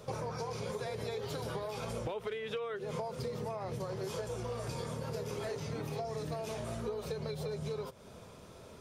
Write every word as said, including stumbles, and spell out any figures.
Both eighty-eight too, bro. Both of these yours? Yeah, both these mine right here. Got the H P floaters on them. You know what I'm saying? Make sure they get them.